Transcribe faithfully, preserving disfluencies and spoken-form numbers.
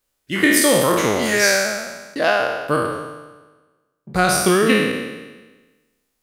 You can still virtualize. Yeah. Yeah. For pass through.